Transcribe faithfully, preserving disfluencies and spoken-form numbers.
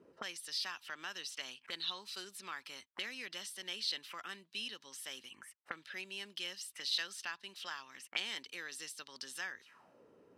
place to shop for Mother's Day than Whole Foods Market. They're your destination for unbeatable savings, from premium gifts to show-stopping flowers and irresistible dessert.